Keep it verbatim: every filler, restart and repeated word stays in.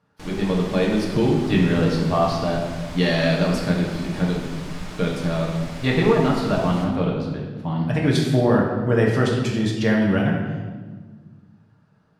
with him on the plane was cool. Didn't really surpass that. Yeah, that was kind of, it kind of burnt out. Yeah, people went nuts for that one. I thought it was a bit fine. I think it was four where they first introduced Jeremy Renner.